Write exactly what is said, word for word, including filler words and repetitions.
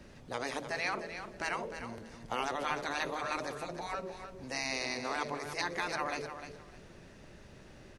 la vez anterior, pero a lo largo de nos toca hablar de fútbol, de novela policíaca, de novela...